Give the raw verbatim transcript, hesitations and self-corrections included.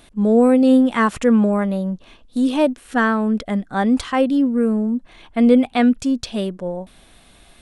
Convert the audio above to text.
Morning after morning, he had found an untidy room and an empty table.